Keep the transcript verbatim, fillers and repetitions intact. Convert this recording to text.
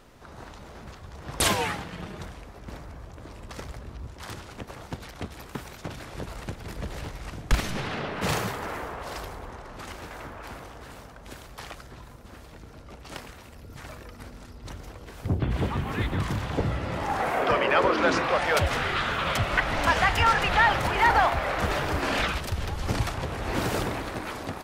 Dominamos la situación. ¡Ataque orbital! ¡Cuidado!